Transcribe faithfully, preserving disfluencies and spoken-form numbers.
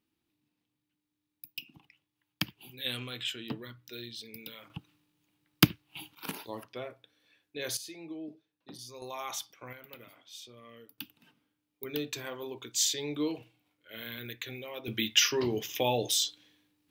Now make sure you wrap these in uh, like that. Now single is the last parameter, so we need to have a look at single, and it can either be true or false.